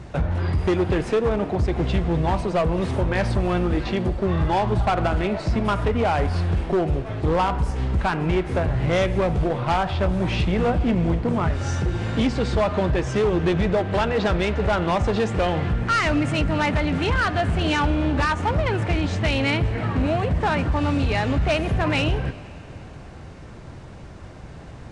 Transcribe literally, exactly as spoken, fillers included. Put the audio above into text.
Pelo terceiro ano consecutivo, nossos alunos começam o ano letivo com novos fardamentos e materiais, como lápis, caneta, régua, borracha, mochila e muito mais. Isso só aconteceu devido ao planejamento da nossa gestão. Ah, eu me sinto mais aliviada, assim, é um gasto a menos que a gente tem, né? Muita economia. No tênis também